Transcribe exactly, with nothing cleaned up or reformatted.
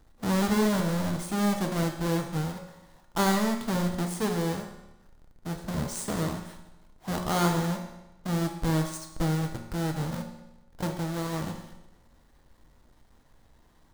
wondering along the scenes of my boyhood, I can consider with myself how I am blessed by the burden of the life